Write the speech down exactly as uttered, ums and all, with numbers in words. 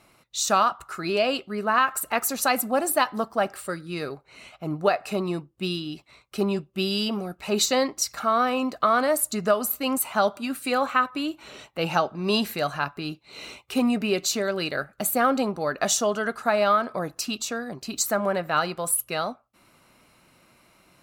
Shop, create, relax, exercise. What does that look like for you? And what can you be? Can you be more patient, kind, honest? Do those things help you feel happy? They help me feel happy. Can you be a cheerleader, a sounding board, a shoulder to cry on, or a teacher and teach someone a valuable skill?